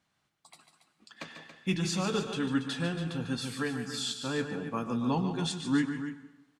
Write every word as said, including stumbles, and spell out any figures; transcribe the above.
He decided to return to his friend's stable by the longest route